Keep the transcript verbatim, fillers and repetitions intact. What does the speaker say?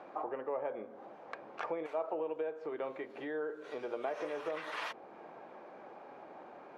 We're going to go ahead and clean it up a little bit so we don't get gear into the mechanism.